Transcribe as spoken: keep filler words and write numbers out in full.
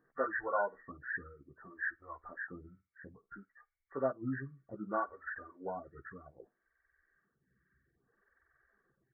That is what all the French say return to their passion, somewhat piqued. For that reason, I do not understand why they travel.